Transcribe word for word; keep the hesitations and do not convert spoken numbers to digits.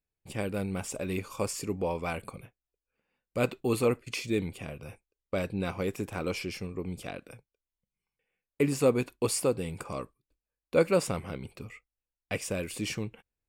کردن مسئله خاصی رو باور کنن. بعد اوضاع رو پیچیده میکردن. بعد نهایت تلاششون رو میکردن. الیزابت استاد این کار بود. داگلاس هم همینطور. اکثر روزیشون